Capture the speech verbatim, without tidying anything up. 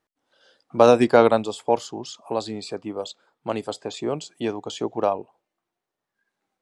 Va dedicar grans esforços a les iniciatives, manifestacions i educació coral.